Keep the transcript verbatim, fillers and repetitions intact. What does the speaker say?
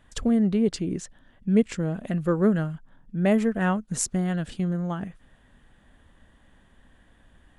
twin deities, Mitra and Varuna, measured out the span of human life.